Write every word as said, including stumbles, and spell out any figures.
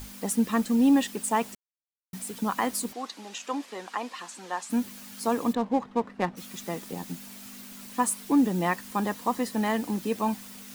dessen pantomimisch gezeigte sich nur allzu gut in den Stummfilm einpassen lassen, soll unter Hochdruck fertiggestellt werden. Fast unbemerkt von der professionellen Umgebung